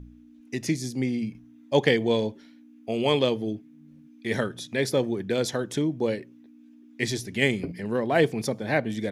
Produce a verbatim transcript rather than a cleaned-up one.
it teaches me, okay, well, on one level, it hurts. Next level, it does hurt too, but it's just a game. In real life, when something happens, you got